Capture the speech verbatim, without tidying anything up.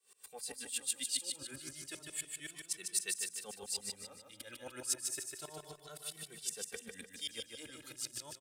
français de science-fiction, le visiteur du futur, c'est le sept septembre au cinéma. Également le sept septembre, un film qui s'appelle Le Tigre et le Président.